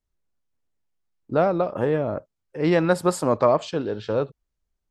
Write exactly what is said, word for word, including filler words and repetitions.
لا لا، هي هي الناس بس ما تعرفش الارشادات.